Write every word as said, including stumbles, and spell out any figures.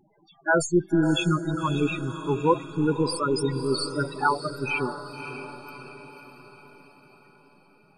As with the original incarnation, overt politicizing was left out of the show.